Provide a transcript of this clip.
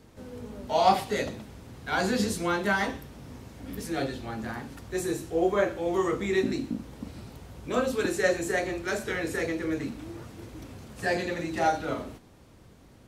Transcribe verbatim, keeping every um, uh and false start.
Often. Now this is just one time. This is not just one time. This is over and over repeatedly. Notice what it says in second, let's turn to Second Timothy. Second Timothy chapter